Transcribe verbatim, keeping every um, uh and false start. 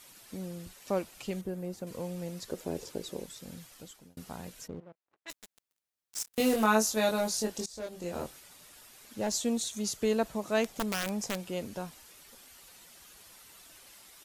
mm, folk kæmpede med som unge mennesker for halvtreds år siden. Der skulle man bare ikke tale om. Det er meget svært at sætte det sådan derop. Jeg synes, vi spiller på rigtig mange tangenter.